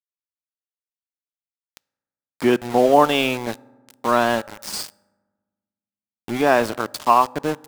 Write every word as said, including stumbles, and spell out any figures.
Good morning, friends. You guys are talkative